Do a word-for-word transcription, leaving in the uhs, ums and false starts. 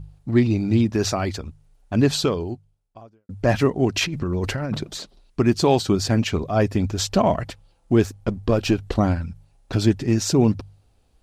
really need this item? And if so, are there better or cheaper alternatives? But it's also essential, I think, to start with a budget plan, because it is so important